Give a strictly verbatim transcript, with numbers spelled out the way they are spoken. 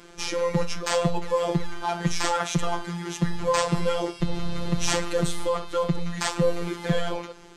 Show 'em what you're all about. I be trash talking, use me rolling out. Shit gets fucked up and we throwing it down.